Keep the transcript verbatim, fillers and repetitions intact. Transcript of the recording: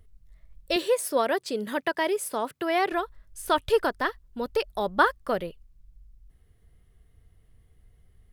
ଏହି ସ୍ୱର ଚିହ୍ନଟକାରୀ ସଫ୍ଟୱେୟାର୍‌ର ସଠିକତା ମୋତେ ଅବାକ୍ କରେ।